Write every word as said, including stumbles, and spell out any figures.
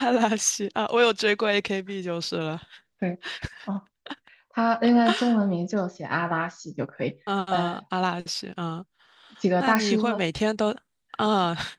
阿拉西啊，我有追过 A K B 就是了。对，哦，它应该中文名就写阿拉西就可以。嗯，呃，阿拉西，嗯，几个大那你会师兄的，每天都，嗯，